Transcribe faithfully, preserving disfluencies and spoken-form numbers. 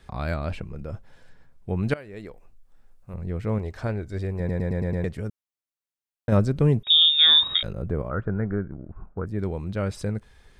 啊呀什么的，我们这儿也有。嗯，有时候你看着这些年年年年年年，也觉得，哎呀，这东西了，对吧？而且那个，我记得我们这儿 Santa